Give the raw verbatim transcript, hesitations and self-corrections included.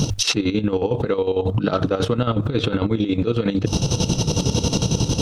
Sí, no, pero la verdad suena, pues, suena muy lindo, suena interesante.